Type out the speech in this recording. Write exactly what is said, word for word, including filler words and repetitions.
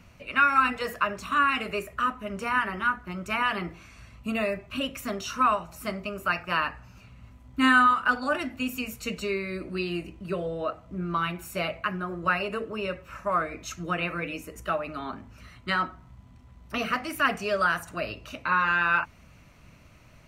You know, I'm just, I'm tired of this up and down and up and down and, you know, peaks and troughs and things like that. Now, a lot of this is to do with your mindset and the way that we approach whatever it is that's going on. Now, I had this idea last week. Uh,